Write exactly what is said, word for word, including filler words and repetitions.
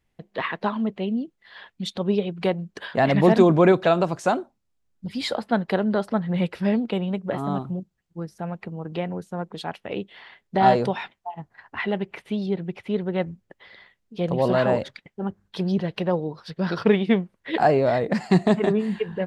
طعم تاني مش طبيعي بجد. يعني احنا البولتي فعلا والبوري والكلام ده فاكسان؟ مفيش اصلا الكلام ده اصلا هناك، فاهم؟ كان هناك بقى سمك اه. موت والسمك المرجان والسمك مش عارفه ايه. ده ايوه. تحفه، احلى بكتير بكتير بجد. طب يعني والله بصراحه رايق. واشكال السمك كبيره كده وشكلها غريب. ايوه ايوه. حلوين جدا